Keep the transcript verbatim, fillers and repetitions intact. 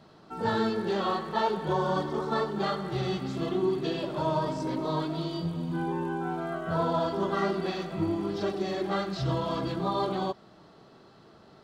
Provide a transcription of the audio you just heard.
زنگت بل با تو خواندم یک سرود آسمانی، با تو قلب کوچک من شادمان و